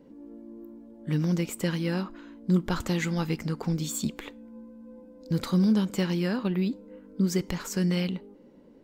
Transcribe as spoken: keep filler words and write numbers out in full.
Le monde extérieur, nous le partageons avec nos condisciples. Notre monde intérieur, lui, nous est personnel.